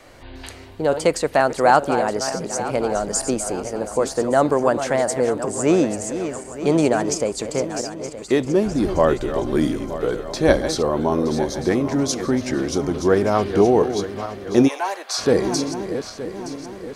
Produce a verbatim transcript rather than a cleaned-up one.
You know, ticks are found throughout the United States, depending on the species. And of course, the number one transmitter of disease in the United States are ticks. It may be hard to believe, but ticks are among the most dangerous creatures of the great outdoors. In the United States,